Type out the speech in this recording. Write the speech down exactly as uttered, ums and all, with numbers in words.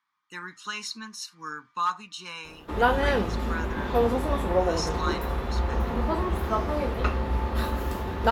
Their replacements were Bobby J, Ray's brother, Wes Lynott was back.